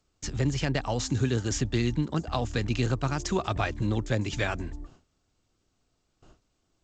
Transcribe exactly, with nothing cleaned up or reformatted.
wenn sich an der Außenhülle Risse bilden und aufwendige Reparaturarbeiten notwendig werden.